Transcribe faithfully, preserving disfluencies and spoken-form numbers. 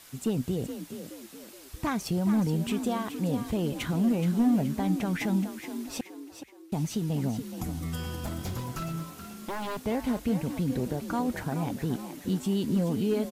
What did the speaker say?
鉴定。大学木林之家免费成人英文班招生，详细内容。由于德尔塔变种病毒的高传染力以及纽约